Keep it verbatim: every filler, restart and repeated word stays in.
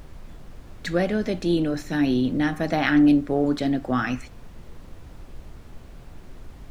Dywedodd y dyn wrtha i na fyddai angen bod yn y gwaith.